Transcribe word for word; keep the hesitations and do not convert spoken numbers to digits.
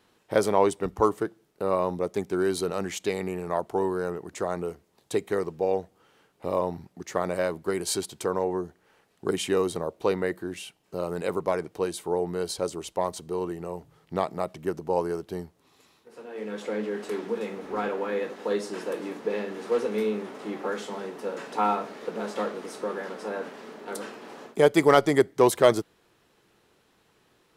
hasn't always been perfect, um, but I think there is an understanding in our program that we're trying to take care of the ball. Um, we're trying to have great assist-to-turnover ratios in our playmakers, uh, and everybody that plays for Ole Miss has a responsibility, you know, not not to give the ball to the other team. I know you're no stranger to winning right away at the places that you've been. Just what does it mean to you personally to tie the best start that this program has had ever? Yeah, I think when I think of those kinds of